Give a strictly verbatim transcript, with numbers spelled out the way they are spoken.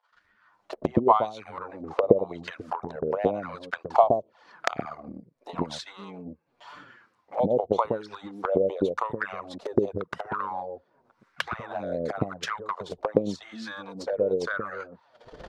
to be a bison who had an incredible weekend for their brand. I know it's been tough, um, you know, seeing multiple players leave for F B S programs, kids hit the portal, playing a kind of a joke of a spring season, et cetera, et cetera.